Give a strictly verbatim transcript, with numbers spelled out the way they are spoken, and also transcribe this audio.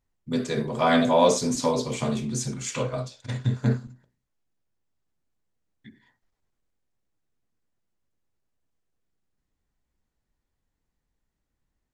Mit dem rein raus ins Haus wahrscheinlich ein bisschen gesteuert.